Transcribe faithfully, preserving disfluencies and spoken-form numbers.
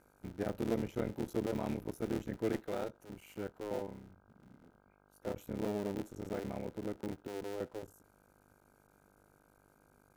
Já tuhle myšlenku v sobě mám v podstatě už několik let, už jako strašně dlouhou dobu, co se zajímám o tuhle kulturu, jako